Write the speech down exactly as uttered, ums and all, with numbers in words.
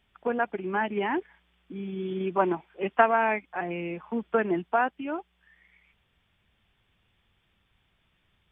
escuela primaria y bueno, estaba eh, justo en el patio.